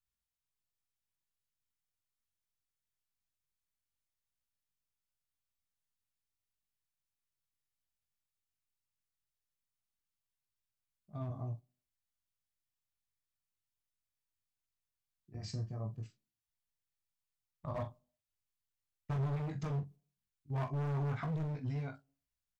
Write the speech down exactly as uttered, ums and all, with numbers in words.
اه اه. يا ساتر يا رب. اه. طب طب و- و- والحمد لله اللي هي